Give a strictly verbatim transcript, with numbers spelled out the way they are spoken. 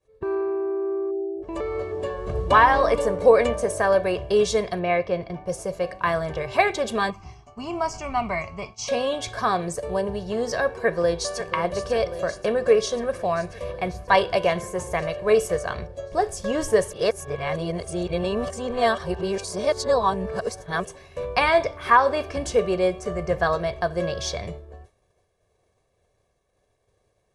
While it's important to celebrate Asian American and Pacific Islander Heritage Month, we must remember that change comes when we use our privilege to advocate for immigration reform and fight against systemic racism. Let's use this and how they've contributed to the development of the nation.